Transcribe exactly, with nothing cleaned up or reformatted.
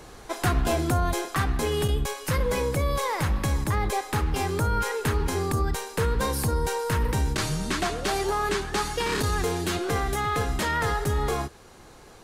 Pokemon api Charmander, ada Pokemon rumput Bulbasaur. Pokemon, Pokemon, di mana kamu?